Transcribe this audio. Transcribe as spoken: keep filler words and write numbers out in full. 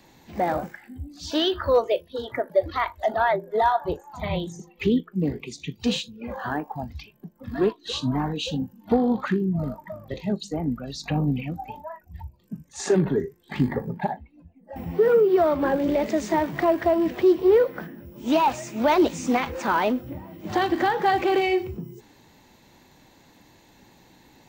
milk. She calls it peak of the pack, and I love its taste. Peak milk is traditionally of high quality. Rich, nourishing, full cream milk that helps them grow strong and healthy. Simply peak of the pack. Will your mummy let us have cocoa with peak milk? Yes, when it's snack time. Time for cocoa, kiddo.